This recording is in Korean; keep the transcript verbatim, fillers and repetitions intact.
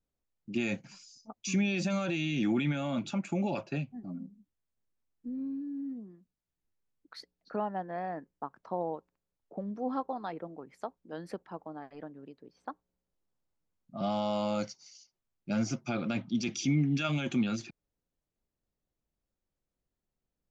이게 음, 취미 생활이 요리면 참 좋은 것 같아. 음, 나는. 음. 혹시 그러면은 막 더 공부하거나 이런 거 있어? 연습하거나 이런 요리도 있어? 아, 연습하고, 난 이제 김장을 좀 연습해.